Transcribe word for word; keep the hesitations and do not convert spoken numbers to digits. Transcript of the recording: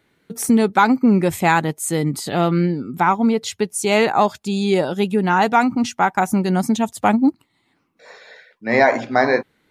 Dutzende Banken gefährdet sind. Ähm, warum jetzt speziell auch die Regionalbanken, Sparkassen, Genossenschaftsbanken? Naja, ich meine,